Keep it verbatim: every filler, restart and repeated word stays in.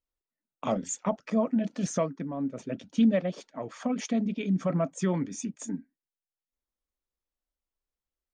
Als Abgeordneter sollte man das legitime Recht auf vollständige Information besitzen.